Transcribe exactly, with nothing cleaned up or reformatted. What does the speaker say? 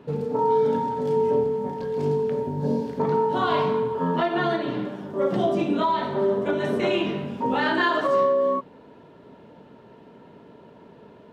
I'm Melanie, reporting live from the scene where Malice